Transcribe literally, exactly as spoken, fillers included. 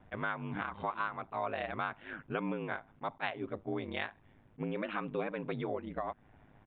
มากมึงหาข้ออ้างมาตอแหลมากแล้วมึงอ่ะมาแปะอยู่กับกูอย่างเงี้ยมึงยังไม่ทำตัวให้เป็นประโยชน์อีกเหรอ